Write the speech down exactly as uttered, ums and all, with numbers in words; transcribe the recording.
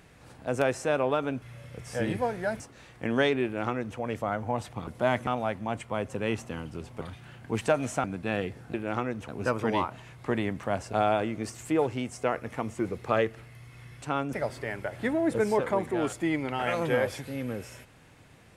As I said, eleven, let's yeah, see, you've already, and rated at one hundred twenty-five horsepower. Back not like much by today's standards, but which doesn't sound the day. At one hundred twenty, was that was pretty, pretty impressive. Uh, you can feel heat starting to come through the pipe. Tons. I think I'll stand back. You've always Let's been more comfortable with steam than I am, Jay. Steam is.